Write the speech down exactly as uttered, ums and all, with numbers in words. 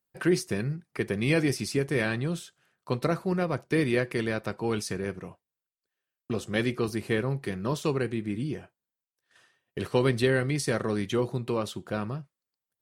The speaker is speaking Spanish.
Kristen, que tenía diecisiete años, contrajo una bacteria que le atacó el cerebro. Los médicos dijeron que no sobreviviría. El joven Jeremy se arrodilló junto a su cama.